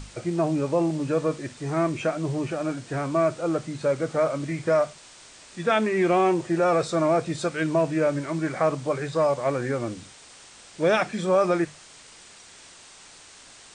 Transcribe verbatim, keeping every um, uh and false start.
لكنه يظل مجرد اتهام شأنه شأن الاتهامات التي ساقتها أمريكا بدعم إيران خلال السنوات السبع الماضية من عمر الحرب والحصار على اليمن. ويعكس هذا